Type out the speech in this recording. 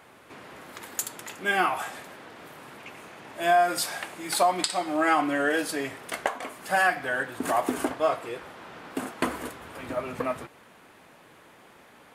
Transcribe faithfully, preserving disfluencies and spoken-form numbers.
Now, as you saw me come around, there is a tag there. Just drop it in the bucket. Thank God there's nothing.